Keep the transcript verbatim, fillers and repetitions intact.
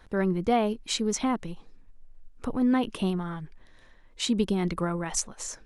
During the day, she was happy. But when night came on, she began to grow restless.